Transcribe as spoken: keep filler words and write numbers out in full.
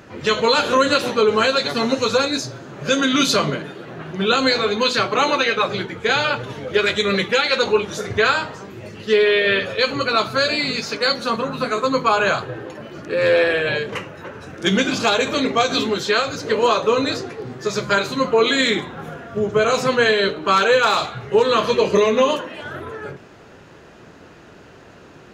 Για πολλά χρόνια στον Πτολεμαΐδα και στον νομό Κοζάνης δεν μιλούσαμε. Μιλάμε για τα δημόσια πράγματα, για τα αθλητικά, για τα κοινωνικά, για τα πολιτιστικά και έχουμε καταφέρει σε κάποιους ανθρώπους να κρατάμε παρέα. Ε, Δημήτρης Χαρίτων, Υπάτιος Μωυσιάδης και εγώ Αντώνης, σας ευχαριστούμε πολύ που περάσαμε παρέα όλο αυτό το χρόνο.